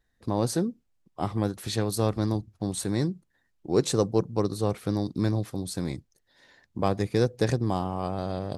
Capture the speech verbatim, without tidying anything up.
مواسم. احمد الفيشاوي ظهر منهم في موسمين، واتش دبور برضه ظهر فينهم منهم في موسمين. بعد كده اتاخد مع